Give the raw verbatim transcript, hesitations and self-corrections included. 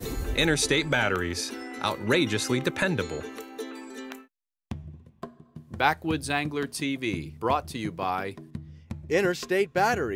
Interstate batteries, outrageously dependable. Backwoods Angler T V, brought to you by Interstate Batteries.